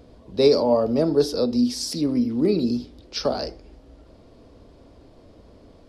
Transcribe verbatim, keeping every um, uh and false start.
They are members of the Siririni tribe.